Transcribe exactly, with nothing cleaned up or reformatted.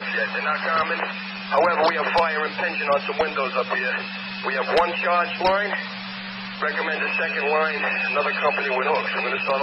Yes, they're not common. However, we have fire impinging on some windows up here. We have one charge line. Recommend a second line, another company with hooks. I'm going to start